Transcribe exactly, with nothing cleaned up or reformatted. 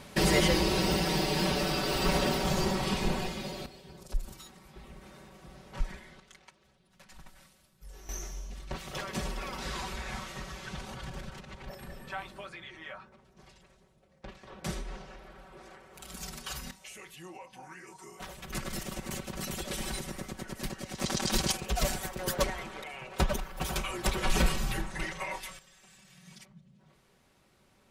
Position. Change positive here. Shut you up real good.